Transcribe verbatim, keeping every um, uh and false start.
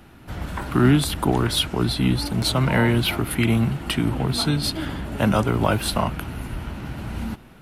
Bruised gorse was used in some areas for feeding to horses and other livestock.